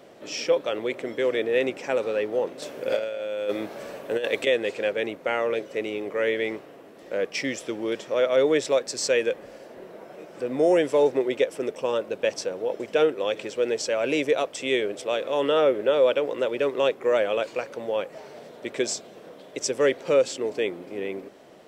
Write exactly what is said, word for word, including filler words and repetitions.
Shotgun, we can build it in any caliber they want. Um, and again, they can have any barrel length, any engraving, uh, choose the wood. I, I always like to say that the more involvement we get from the client, the better. What we don't like is when they say, I leave it up to you. It's like, oh no, no, I don't want that. We don't like grey, I like black and white. Because it's a very personal thing. You know,